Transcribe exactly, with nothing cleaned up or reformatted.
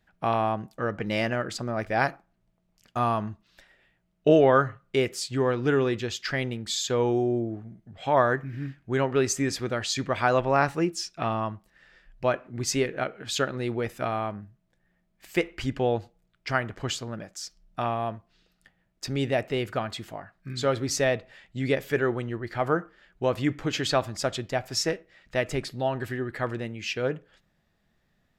um, or a banana or something like that. Um, or it's you're literally just training so hard. Mm-hmm. We don't really see this with our super high level athletes. Um, but we see it uh, certainly with um, fit people trying to push the limits. Um, to me, that they've gone too far. Mm-hmm. So as we said, you get fitter when you recover. Well, if you put yourself in such a deficit that it takes longer for you to recover than you should,